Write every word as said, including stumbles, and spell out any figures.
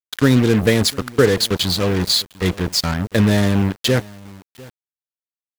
screened in advance for critics, which is always a good sign. And then Jeff